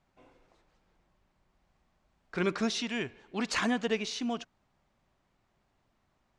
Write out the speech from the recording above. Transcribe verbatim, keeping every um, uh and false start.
그러면 그 씨를 우리 자녀들에게 심어줘.